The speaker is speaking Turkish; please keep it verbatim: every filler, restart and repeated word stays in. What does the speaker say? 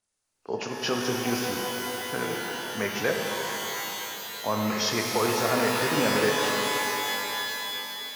oturup çalışabiliyorsun e, Mac'le. Onun şey, o yüzden hani dedim ya böyle